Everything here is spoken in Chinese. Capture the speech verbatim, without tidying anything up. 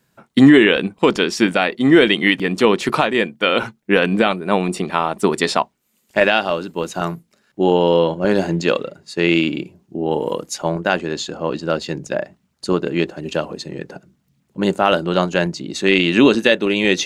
音乐人，或者是在音乐领域研究区块链的人这样子。那我们请他自我介绍。嗨，大家好，我是博昌，我玩乐团很久了，所以我从大学的时候一直到现在做的乐团就叫回声乐团。我们也发了很多张专辑，所以如果是在独立音乐圈